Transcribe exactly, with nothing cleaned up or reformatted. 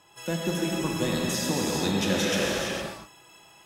Effectively prevents soil ingestion.